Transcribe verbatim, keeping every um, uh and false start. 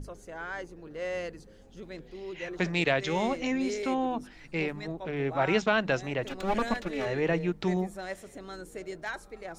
Pues mira, yo he visto eh, mu- eh, varias bandas. Mira, yo tuve la oportunidad de ver a YouTube.